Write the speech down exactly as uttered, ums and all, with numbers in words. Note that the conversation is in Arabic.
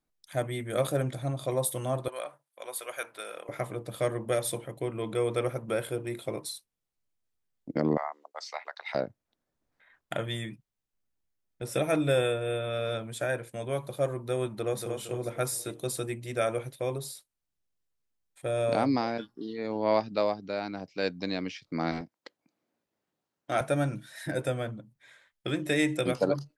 حبيبي، آخر امتحان خلصته النهاردة بقى، خلاص الواحد آه، وحفلة التخرج بقى الصبح كله والجو ده، الواحد بقى خريج خلاص. يلا يا عم بسح لك الحال. حبيبي. الصراحة ال- آه، مش عارف موضوع التخرج ده والدراسة والشغل، حاسس القصة دي جديدة على الواحد خالص. ف يا عم عادي، هو واحدة واحدة يعني هتلاقي الدنيا مشيت معاك. أتمنى أتمنى. طب أنت إيه؟ أنت انت لا. باعتبار